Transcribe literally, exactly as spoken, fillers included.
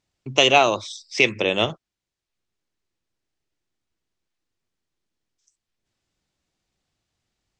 treinta grados siempre, ¿no?